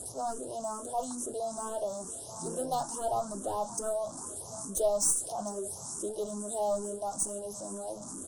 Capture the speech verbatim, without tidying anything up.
you know, I'm petty for doing that, or give them that pat on the back. Don't just kind of think it in your head and not say anything. Like,